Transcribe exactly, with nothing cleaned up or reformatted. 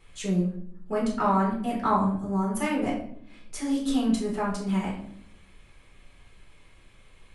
Dream went on and on alongside of it, till he came to the fountain head.